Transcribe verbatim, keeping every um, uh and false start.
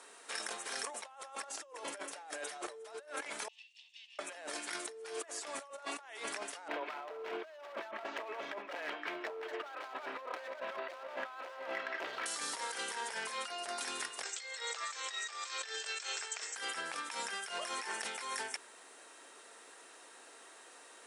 Rubava ma solo per dare la roba del ricco. Nessuno l'ha mai incontrato, ma un peone ama solo sombrero. E parlava, correva, giocava a mano.